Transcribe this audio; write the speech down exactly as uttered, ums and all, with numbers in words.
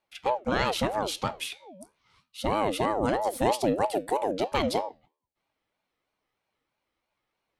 by several steps. So, so, one of the first and what you could do depends on.